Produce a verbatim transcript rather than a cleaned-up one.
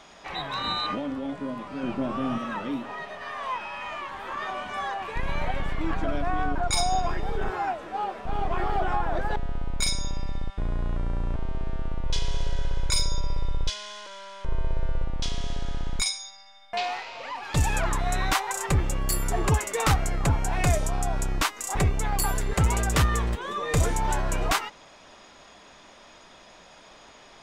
One Walker on the carry brought down to number eight.